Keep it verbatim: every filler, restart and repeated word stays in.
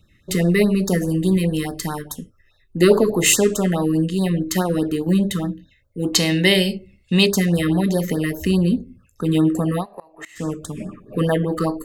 Utembee mita zingine mia tatu. Geuka kushoto na uingie mtaa wa De Winton, utembee mita mia moja thelathini. Kwenye mkono wako wa kushoto kuna duka